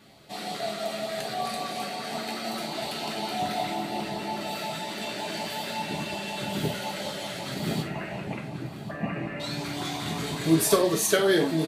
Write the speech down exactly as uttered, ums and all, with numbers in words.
We installed the stereo